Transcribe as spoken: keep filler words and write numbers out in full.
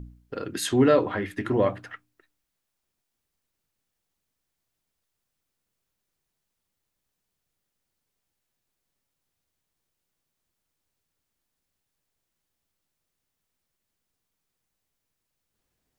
آه، بسهولة وهيفتكروه أكتر.